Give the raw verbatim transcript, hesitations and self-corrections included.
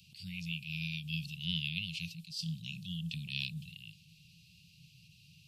crazy guy above the line, which I think is some legal doodad.